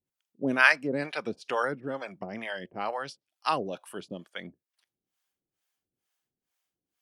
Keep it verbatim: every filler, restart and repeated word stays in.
when I get into the storage room in Binary Towers, I'll look for something.